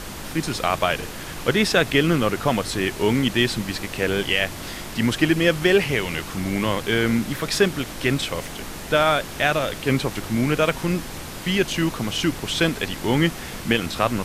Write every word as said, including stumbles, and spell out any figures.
fritidsarbejde. Og det er især gældende, når det kommer til unge i det, som vi skal kalde, ja, de måske lidt mere velhavende kommuner. Øhm, I for eksempel Gentofte, der er der, Gentofte Kommune, der er der kun fireogtyve komma syv procent af de unge mellem tretten